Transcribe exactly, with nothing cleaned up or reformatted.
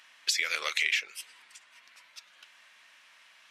is the other location.